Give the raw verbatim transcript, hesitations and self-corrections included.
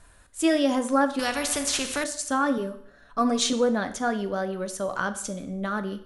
Celia has loved you ever since she first saw you, only she would not tell you while you were so obstinate and naughty.